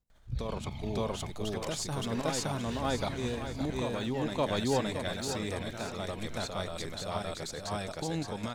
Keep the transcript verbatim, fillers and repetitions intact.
Torso kuulosti, koska tässähän on, tässähän on aika mukava juonenkäänne siihen, mitä kaikkea me saa aikaiseksi. Onko mä